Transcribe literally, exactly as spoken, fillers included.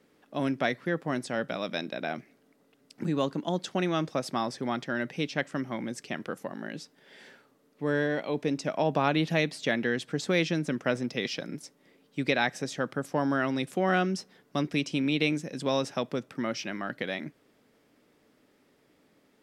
Owned by queer porn star Bella Vendetta. We welcome all twenty-one plus models who want to earn a paycheck from home as camp performers. We're open to all body types, genders, persuasions, and presentations. You get access to our performer-only forums, monthly team meetings, as well as help with promotion and marketing.